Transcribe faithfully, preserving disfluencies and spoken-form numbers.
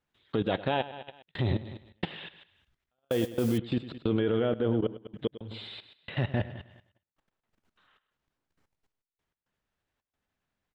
Pues de acá. Ay, esto es muy chistoso, me dieron ganas de jugar y todo.